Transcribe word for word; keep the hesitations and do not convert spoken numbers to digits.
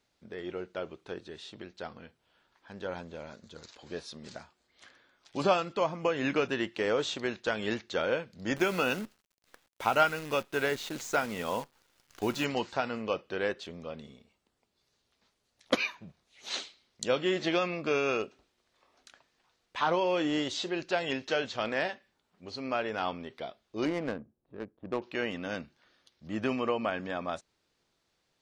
네, 일월 달부터 이제 십일 장을 한 절 한 절 한 절 보겠습니다. 우선 또 한번 읽어드릴게요. 십일 장 일 절. 믿음은 바라는 것들의 실상이요 보지 못하는 것들의 증거니. 여기 지금 그 바로 이 십일 장 일 절 전에 무슨 말이 나옵니까? 의인은, 즉 기독교인은 믿음으로 말미암아